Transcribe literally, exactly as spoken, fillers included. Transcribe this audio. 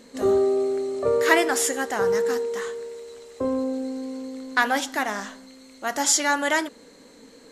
と彼の姿はなかった。あの日から私が村に